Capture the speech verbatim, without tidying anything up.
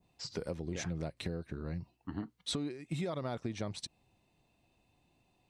It's the evolution yeah. of that character, right? Mm-hmm. So he automatically jumps to